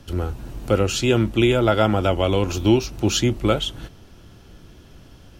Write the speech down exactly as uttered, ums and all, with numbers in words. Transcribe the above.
però sí amplia la gamma de valors d'ús possibles